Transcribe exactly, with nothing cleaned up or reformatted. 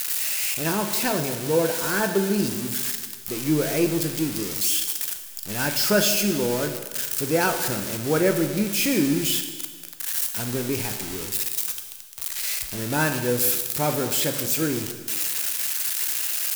And I'll tell him, Lord, I believe that you are able to do this. And I trust you, Lord, for the outcome. And whatever you choose, I'm going to be happy with. I'm reminded of Proverbs chapter three.